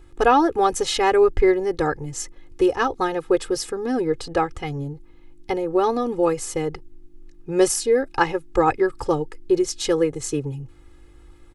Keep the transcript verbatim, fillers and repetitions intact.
But all at once a shadow appeared in the darkness, the outline of which was familiar to D'Artagnan, and a well-known voice said, "Monsieur, I have brought your cloak. It is chilly this evening."